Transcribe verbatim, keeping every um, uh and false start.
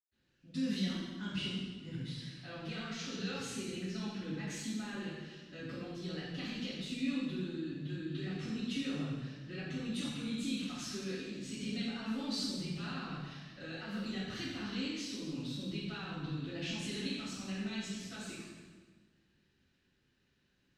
devient un pion des Russes. Alors Gerhard Schröder, c'est l'exemple maximal, euh, comment dire, la caricature de, de, de la pourriture, de la pourriture politique, parce que c'était même avant son départ, euh, avant, il a préparé son, son départ de, de la chancellerie, parce qu'en Allemagne, ce qui se passe, c'est